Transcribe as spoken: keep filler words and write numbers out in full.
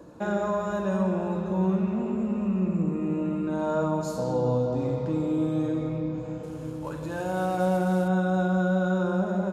ولو كنا صادقين وجاء